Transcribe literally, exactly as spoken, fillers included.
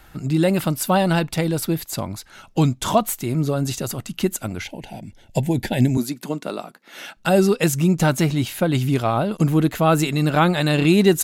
Die Länge von zweieinhalb Taylor Swift-Songs. Und trotzdem sollen sich das auch die Kids angeschaut haben, obwohl keine Musik drunter lag. Also es ging tatsächlich völlig viral und wurde quasi in den Rang einer Rede